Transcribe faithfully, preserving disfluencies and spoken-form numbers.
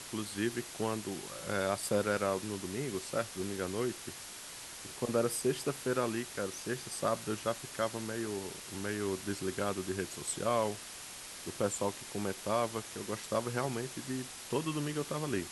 Inclusive, quando é, a série era no domingo, certo? Domingo à noite. E quando era sexta-feira ali, cara, sexta, sábado, eu já ficava meio, meio desligado de rede social, do pessoal que comentava, que eu gostava realmente de todo domingo eu tava ali.